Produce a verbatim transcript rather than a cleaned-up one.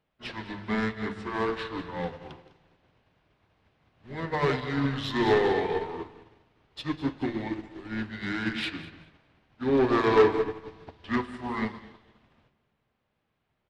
to the manufacturer number. When I use uh, typical aviation, you'll have different